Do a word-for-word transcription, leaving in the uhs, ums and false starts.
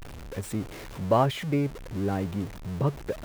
ꯑꯁꯤ ꯕꯥꯁꯨꯗꯦꯕ ꯂꯥꯏꯒꯤ ꯚꯛꯇ